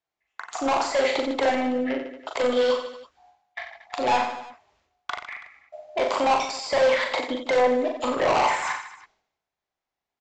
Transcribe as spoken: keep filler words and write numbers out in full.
It's not safe to be doing thingy. No. It's not safe to be done in real life.